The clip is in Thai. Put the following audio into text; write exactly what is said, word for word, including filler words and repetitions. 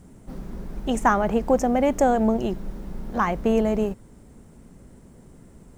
อีกสามอาทิตย์กูจะไม่ได้เจอมึงอีกหลายปีเลยดิ